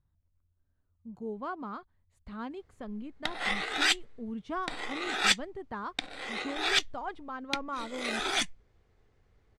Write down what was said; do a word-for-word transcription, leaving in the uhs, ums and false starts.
ગોવામાં સ્થાનિક સંગીતના દૃશ્યની ઊર્જા અને જીવંતતા જોઈએ તો જ માનવામાં આવે એમ છે.